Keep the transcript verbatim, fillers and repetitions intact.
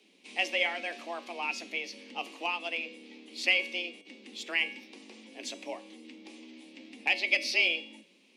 as they are their core philosophies of quality, safety, strength, and support. As you can see,